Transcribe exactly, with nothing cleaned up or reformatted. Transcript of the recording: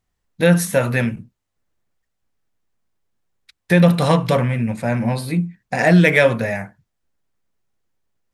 تقدر تستخدمه، تقدر تهدر منه، فاهم قصدي؟ اقل جودة يعني.